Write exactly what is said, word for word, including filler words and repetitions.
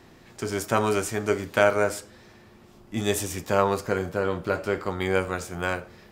Entonces estamos haciendo guitarras y necesitábamos calentar un plato de comida para cenar.